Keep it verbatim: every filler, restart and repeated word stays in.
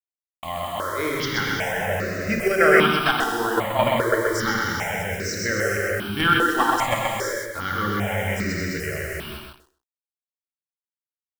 Our age category, people in our age category are very, this very, very classic uh, early nineties music.